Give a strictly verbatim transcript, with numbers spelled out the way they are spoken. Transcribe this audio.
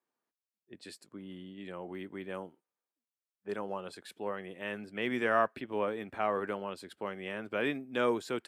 it just we you know we we don't they don't want us exploring the ends. Maybe there are people in power who don't want us exploring the ends, but I didn't know so